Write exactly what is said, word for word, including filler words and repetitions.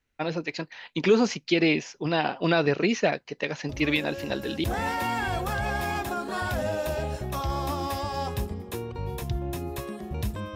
Ah, no esas de acción. Incluso si quieres una, una de risa que te haga sentir bien al final del día.